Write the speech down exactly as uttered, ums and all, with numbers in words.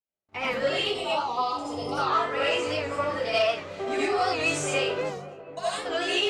and believe in your heart that God raised him from the dead, you will be saved. Believe